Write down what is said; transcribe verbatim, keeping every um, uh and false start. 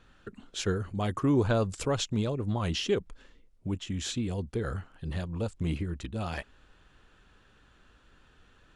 Sir, my crew have thrust me out of my ship, which you see out there, and have left me here to die.